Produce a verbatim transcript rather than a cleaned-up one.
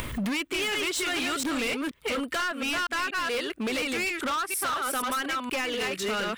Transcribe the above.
द्वितीय विश्व युद्ध में उनका वीरता के लेल मिलिट्री क्रॉस सँ सम्मानित कयल गेल छल।